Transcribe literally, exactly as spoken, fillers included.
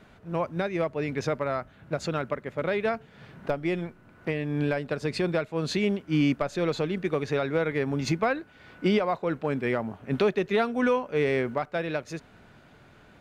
no, nadie va a poder ingresar para la zona del Parque Ferreira. También en la intersección de Alfonsín y Paseo de los Olímpicos, que es el albergue municipal, y abajo del puente, digamos. En todo este triángulo eh, va a estar el acceso.